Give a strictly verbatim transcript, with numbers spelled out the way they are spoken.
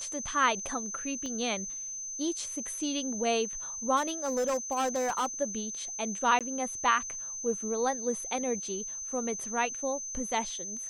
watched the tide come creeping in, each succeeding wave running a little farther up the beach and driving us back with relentless energy from its rightful possessions.